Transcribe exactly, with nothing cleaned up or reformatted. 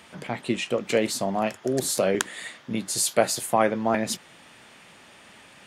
package.json, I also need to specify the minus